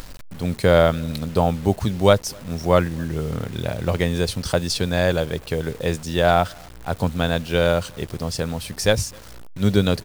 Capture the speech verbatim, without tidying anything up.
Donc, euh, dans beaucoup de boîtes, on voit le, la, l'organisation traditionnelle avec le S D R, Account Manager et potentiellement Success. Nous, de notre